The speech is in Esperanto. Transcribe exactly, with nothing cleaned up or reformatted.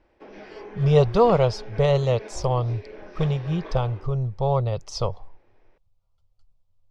Mi adoras belecon kunigitan kun boneco.